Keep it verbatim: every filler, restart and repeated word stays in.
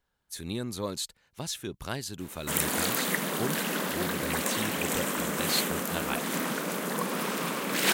Funktionieren sollst, was für Preise du verlangen kannst und wo du deine Zielgruppe am besten erreichst.